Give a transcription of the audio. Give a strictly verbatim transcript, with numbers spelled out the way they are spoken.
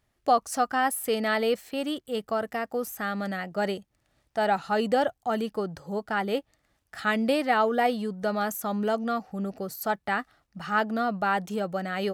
पक्षका सेनाले फेरि एकअर्काको सामना गरे तर हैदर अलीको धोखाले खान्डे रावलाई युद्धमा संलग्न हुनुको सट्टा भाग्न बाध्य बनायो।